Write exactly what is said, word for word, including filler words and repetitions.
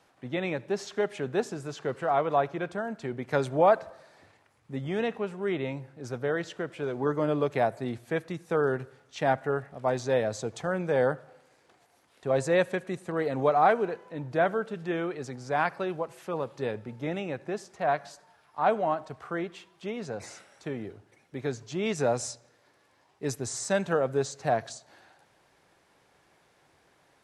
beginning at this scripture, this is the scripture I would like you to turn to, because what the eunuch was reading is the very scripture that we're going to look at, the fifty-third chapter of Isaiah. So turn there to Isaiah fifty-three, and what I would endeavor to do is exactly what Philip did. Beginning at this text, I want to preach Jesus to you, because Jesus is the center of this text.